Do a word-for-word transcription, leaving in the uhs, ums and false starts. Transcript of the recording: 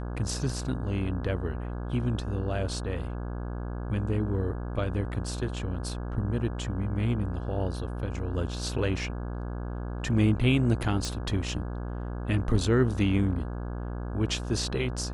consistently endeavored, even to the last day, when they were, by their constituents, permitted to remain in the halls of federal legislation, to maintain the Constitution and preserve the Union, which the states